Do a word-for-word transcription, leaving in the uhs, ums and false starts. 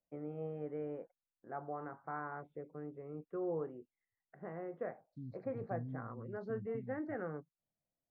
tenere la buona pace con i genitori, eh, cioè, Sì, e sto che gli facciamo? Il facendo, nostro sto facendo. dirigente non,